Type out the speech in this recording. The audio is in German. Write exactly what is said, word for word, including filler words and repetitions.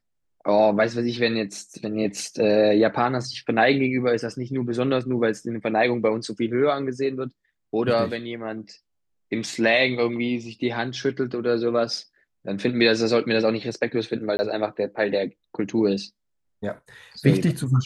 Oh, weißt du, was ich, wenn jetzt, wenn jetzt äh, Japaner sich verneigen gegenüber, ist das nicht nur besonders, nur weil es in der Verneigung bei uns so viel höher angesehen wird. Oder Richtig. wenn jemand im Slang irgendwie sich die Hand schüttelt oder sowas, dann finden wir das, sollten wir das auch nicht respektlos finden, weil das einfach der Teil der Kultur ist. Ja. Wichtig Sorry. zu